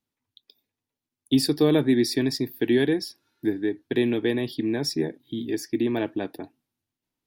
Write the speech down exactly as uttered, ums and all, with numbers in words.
Hizo todas las divisiones inferiores, desde pre-novena en Gimnasia y Esgrima La Plata.